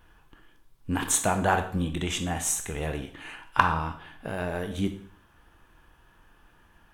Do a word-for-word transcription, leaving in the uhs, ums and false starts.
nadstandardní, když ne skvělý. A e, ji